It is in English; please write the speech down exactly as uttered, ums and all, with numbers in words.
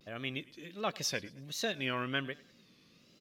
I mean, it, it, like I said, it, certainly I remember it